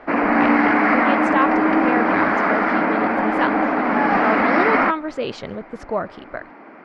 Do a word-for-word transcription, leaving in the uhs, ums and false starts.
Ryan stopped at the fairgrounds for a few minutes himself and held a little conversation with the scorekeeper.